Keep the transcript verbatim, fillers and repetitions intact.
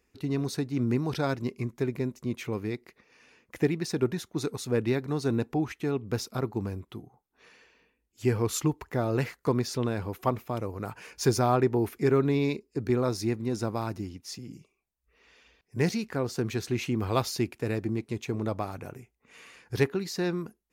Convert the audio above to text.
Proti němu sedí mimořádně inteligentní člověk, který by se do diskuze o své diagnoze nepouštěl bez argumentů. Jeho slupka lehkomyslného fanfarona se zálibou v ironii byla zjevně zavádějící. Neříkal jsem, že slyším hlasy, které by mě k něčemu nabádaly. Řekl jsem,